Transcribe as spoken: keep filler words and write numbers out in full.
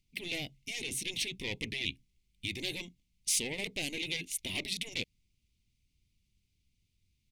ുള്ള ഈ റെസിഡൻഷ്യൽ പ്രോപ്പർട്ടിയിൽ ഇതിനകം സോളാർ പാനലുകൾ സ്ഥാപിച്ചിട്ടുണ്ട്.